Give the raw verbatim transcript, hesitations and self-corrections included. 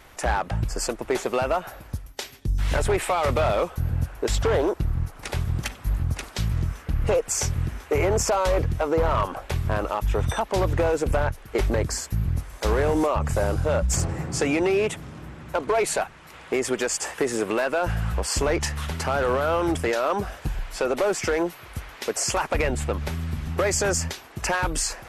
Tab. It's a simple piece of leather. As we fire a bow, the string hits the inside of the arm, and after a couple of goes of that, it makes a real mark there and hurts. So you need a bracer. These were just pieces of leather or slate tied around the arm, so the bowstring would slap against them. Bracers, tabs,